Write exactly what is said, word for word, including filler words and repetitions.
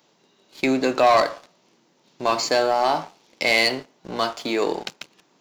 Hildegard, Marcella, and Matteo.